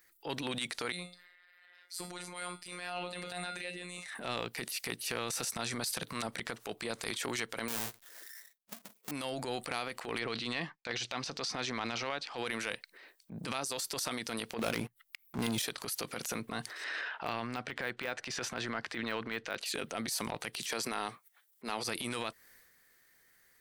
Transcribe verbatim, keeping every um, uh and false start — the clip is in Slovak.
od ľudí, ktorí sú buď v mojom týme, alebo nebudú nadriadení. Keď, keď sa snažíme stretnúť napríklad po piatej, čo už je pre mňa no-go práve kvôli rodine, takže tam sa to snažím manažovať. Hovorím, že dva zo sto sa mi to nepodarí. Není všetko sto percent. Um, napríklad aj piatky sa snažím aktívne odmietať, aby som mal taký čas na naozaj inovať.